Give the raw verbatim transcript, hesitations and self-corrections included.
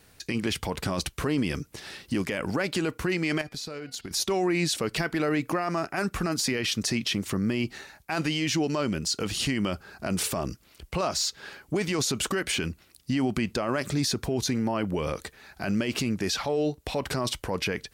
English Podcast Premium. You'll get regular premium episodes with stories, vocabulary, grammar and pronunciation teaching from me and the usual moments of humour and fun. Plus, with your subscription, you will be directly supporting my work and making this whole podcast project